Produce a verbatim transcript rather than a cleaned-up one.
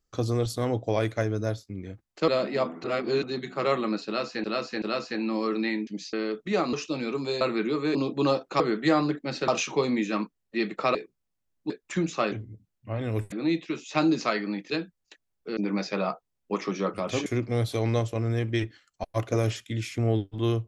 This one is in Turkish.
kazanırsın ama kolay kaybedersin diye. Tabii yaptığı öyle bir kararla mesela senin, senin, senin o örneğin bir anda hoşlanıyorum ve karar veriyor ve bunu, buna kaybediyor. Bir anlık mesela karşı koymayacağım diye bir karar. Tüm saygını Aynen, o yitiriyorsun. Sen de saygını yitir. Mesela o çocuğa karşı. Tabii çocuk mesela ondan sonra ne bir arkadaşlık ilişkim oldu.